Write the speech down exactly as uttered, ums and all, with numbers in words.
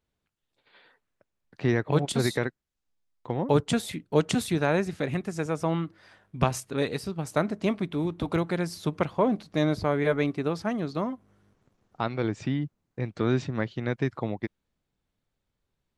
Quería como Ocho, ci- platicar, ¿cómo? ocho, ci- ocho ciudades diferentes, esas son bast- eh, eso es bastante tiempo y tú, tú creo que eres súper joven, tú tienes todavía veintidós años, ¿no? Ándale, sí. Entonces imagínate como que